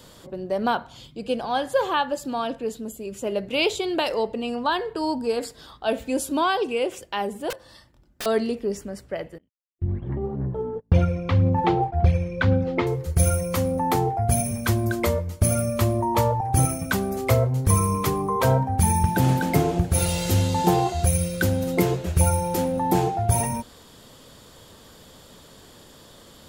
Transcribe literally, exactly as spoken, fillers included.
open them up. You can also have a small Christmas Eve celebration by opening one, two gifts or a few small gifts as the early Christmas present.